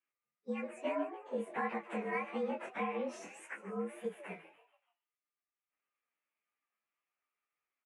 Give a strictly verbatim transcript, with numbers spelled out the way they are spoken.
Young Zealand is part of the Lafayette Parish School System.